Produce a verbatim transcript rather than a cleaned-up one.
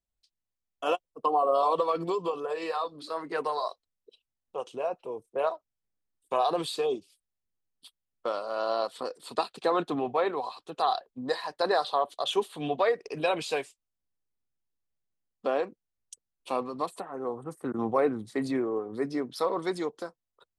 لا طبعا، انا أنا مجنون ولا ايه يا عم؟ مش عارف كده طبعا. فطلعت وبتاع، فانا مش شايف. ف- ففتحت كاميرا الموبايل وحطيتها الناحيه التانيه عشان أعرف اشوف في الموبايل اللي انا مش شايفه. فاهم؟ فبفتح بشوف في الموبايل فيديو فيديو بصور فيديو وبتاع.